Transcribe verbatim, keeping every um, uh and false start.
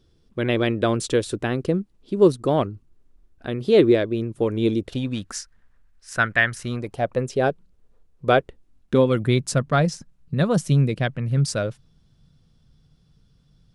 When I went downstairs to thank him, he was gone. And here we have been for nearly three weeks, sometimes seeing the captain's yacht, but, to our great surprise, never seeing the captain himself.